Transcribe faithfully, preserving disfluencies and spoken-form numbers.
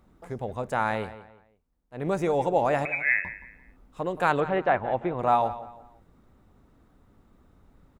คือผมเข้าใจแต่ในเมื่อซีอีโอเขาบอกว่าอยากให้เขาต้องการลดค่าใช้จ่ายของออฟฟิศของเรา